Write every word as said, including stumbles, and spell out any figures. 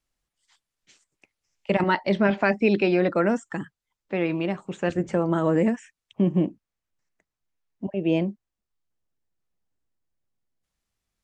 Que era ma- es más fácil que yo le conozca. Pero y mira, justo has dicho Mago de Oz. Muy bien.